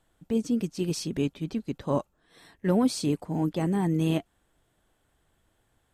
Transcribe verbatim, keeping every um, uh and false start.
Beijing ki jiga shibe tudib ki to, longo shi kong gyana ne